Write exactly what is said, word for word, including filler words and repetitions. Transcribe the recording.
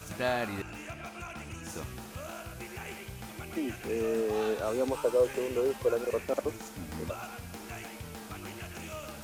Sí, eh, habíamos sacado el segundo disco el año pasado.